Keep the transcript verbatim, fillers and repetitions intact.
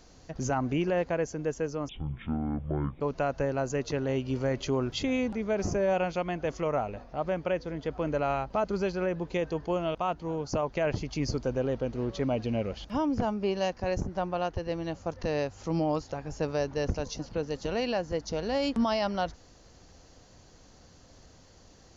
zambile care sunt de sezon, sunt mai căutate la zece lei ghiveciul și diverse aranjamente florale. Avem prețuri începând de la patruzeci de lei buchetul până la patru sau chiar și cinci sute de lei pentru cei mai generoși. Am zambile care sunt ambalate de mine foarte frumos, dacă se vede, la cincisprezece lei, la zece lei. Mai am nar